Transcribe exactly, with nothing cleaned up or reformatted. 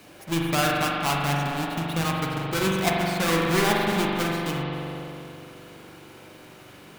to the Fire Talk Podcast and YouTube channel. For today's episode, we're actually replacing